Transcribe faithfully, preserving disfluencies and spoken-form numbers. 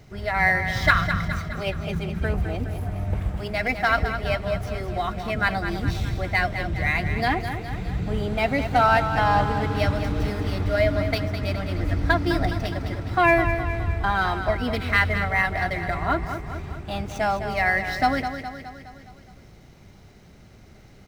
We are shocked with his improvements. We never thought we'd be able to walk him on a leash without him dragging us. We never thought uh, we would be able to do the enjoyable things we did when he was a puppy, like take him to the park, um, or even have him around other dogs. And so we are so excited.